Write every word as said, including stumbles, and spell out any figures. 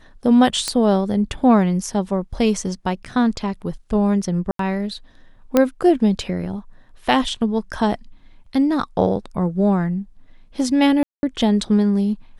though much soiled and torn in several places by contact with thorns and briars, were of good material, fashionable cut, and not old or worn. His manners were gentlemanly,